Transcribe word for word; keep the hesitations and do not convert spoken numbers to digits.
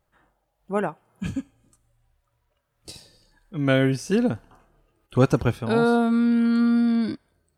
Voilà. Marie-Lucille, toi, ta préférence ? euh...